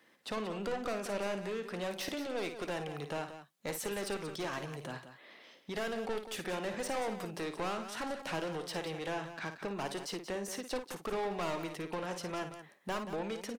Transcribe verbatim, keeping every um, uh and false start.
전 운동 강사라 늘 그냥 추리닝을 입고 다닙니다. 애슬레저 룩이 아닙니다. 일하는 곳 주변의 회사원분들과 사뭇 다른 옷차림이라 가끔 마주칠 땐 슬쩍 부끄러운 마음이 들곤 하지만 난 몸이 튼튼한